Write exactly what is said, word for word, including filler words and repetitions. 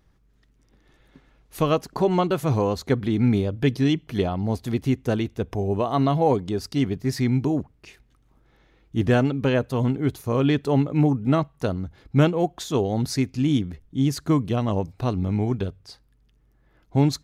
För att kommande förhör ska bli mer begripliga måste vi titta lite på vad Anna Hage skrivit i sin bok. I den berättar hon utförligt om mordnatten, men också om sitt liv i skuggan av Palmemordet. Hon